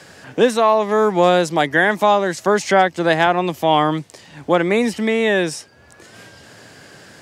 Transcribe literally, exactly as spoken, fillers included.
This Oliver was my grandfather's first tractor they had on the farm. What it means to me is